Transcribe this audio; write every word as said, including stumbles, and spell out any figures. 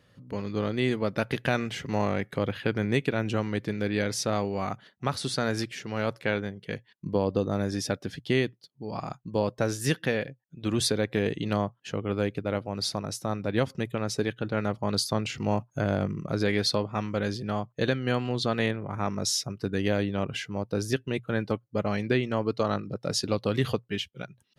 بانودرانی و دقیقاً شما کار خیلی نیک انجام میتین در این عرصه و مخصوصاً از اینکه شما یاد کردین که با دادن از این سرتیفیکیت و با تصدیق دروس را که اینا شاگردایی که در افغانستان هستن دریافت میکنن از طریق لرن افغانستان، شما از یک حساب هم بر از اینا علم میآموزانین و هم از سمت دیگه اینا رو شما تصدیق میکنین تا برای آینده اینا بتونن به تحصیلات عالی خود پیش برن.